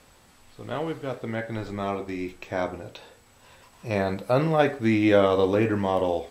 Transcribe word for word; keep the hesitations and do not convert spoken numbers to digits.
So now we've got the mechanism out of the cabinet, and unlike the uh, the later model